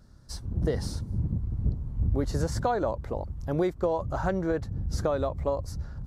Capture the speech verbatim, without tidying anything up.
this, which is a skylark plot, and we've got a hundred skylark plots